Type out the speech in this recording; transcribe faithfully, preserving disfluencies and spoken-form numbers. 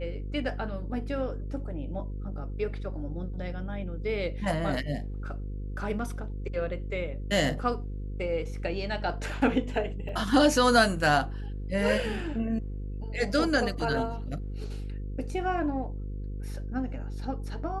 えー、であの、まあ、一応特にもなんか病気とかも問題がないので、えーまあ、か買いますかって言われて、えー、買うってしか言えなかったみたいで。ああ、そうなんだ。えー、えどんな猫なんですか？うちはあのなんだっけな、サ、サバ